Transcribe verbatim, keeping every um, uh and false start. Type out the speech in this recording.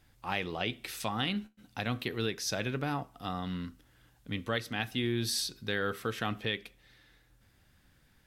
I like fine. I don't get really excited about. Um, I mean, Bryce Matthews, their first round pick,